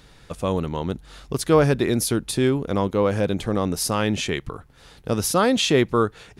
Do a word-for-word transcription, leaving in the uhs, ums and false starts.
F O in a moment. Let's go ahead to Insert two, and I'll go ahead and turn on the Sign Shaper. Now the Sign Shaper